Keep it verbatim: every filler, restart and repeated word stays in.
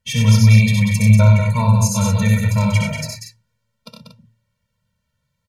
She was made to retain back the promise on a different contract.